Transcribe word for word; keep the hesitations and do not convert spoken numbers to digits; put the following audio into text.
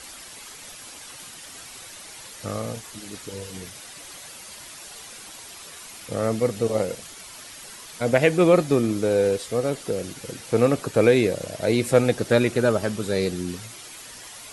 हाँ ठीक है. انا برضو انا بحب برضو ال- اسمه ده الفنون القتاليه. اي فن قتالي كده بحبه زي